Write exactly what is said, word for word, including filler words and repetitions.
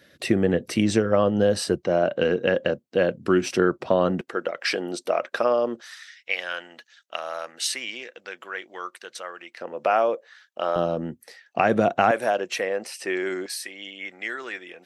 two minute teaser on this at that uh, at at brewster pond productions dot com and um, see the great work that's already come about. Um, I've I've had a chance to see nearly the